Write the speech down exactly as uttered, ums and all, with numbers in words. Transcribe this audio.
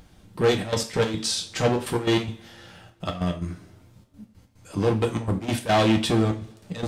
great health traits, trouble-free, um, a little bit more beef value to them.